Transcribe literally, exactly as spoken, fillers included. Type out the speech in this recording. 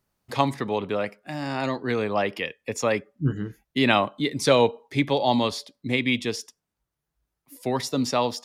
comfortable to be like, eh, I don't really like it. It's like, mm-hmm. you know, and so people almost maybe just force themselves